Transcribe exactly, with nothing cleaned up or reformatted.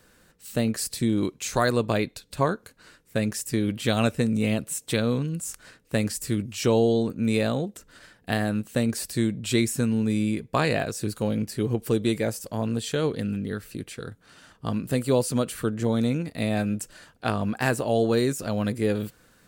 Thanks to Trilobite Tark. Thanks to Jonathan Yance Jones. Thanks to Joel Nield. And thanks to Jason Lee Baez, who's going to hopefully be a guest on the show in the near future. Um, thank you all so much for joining. And um, as always, I want to give